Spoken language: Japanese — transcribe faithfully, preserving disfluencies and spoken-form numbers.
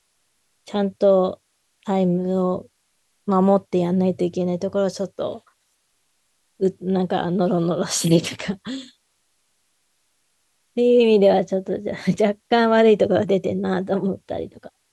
ちゃんとタイムを守ってやんないといけないところをちょっと、うなんかノロノロしてとか。っていう意味ではちょっとじゃ若干悪いところが出てんなと思ったりとか。